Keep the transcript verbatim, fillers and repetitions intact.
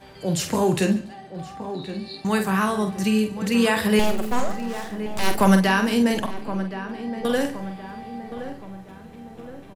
ontsproten. ontsproten. Mooi verhaal, want drie, drie jaar geleden, drie jaar geleden kwam een dame in mijn kwam een dame in mijn